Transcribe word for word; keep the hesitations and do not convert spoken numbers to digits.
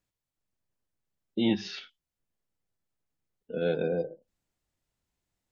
Isso. É,